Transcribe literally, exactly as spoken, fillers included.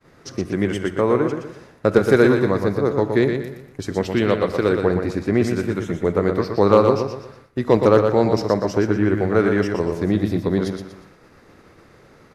quince mil espectadores. La tercera y última, el centro de hockey, que se construye en una parcela de cuarenta y siete mil setecientos cincuenta metros cuadrados y contará con dos campos aire libre con graderíos para doce mil y cinco mil espectadores.